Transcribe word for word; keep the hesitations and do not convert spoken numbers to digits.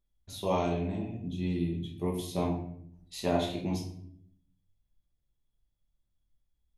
a sua área, né, de, de profissão? Você acha que cons-